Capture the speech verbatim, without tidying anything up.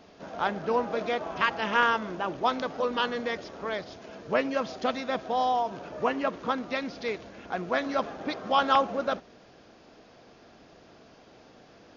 And don't forget Caterham, that wonderful man in the Express. When you have studied the form, when you have condensed it, and when you have picked one out with a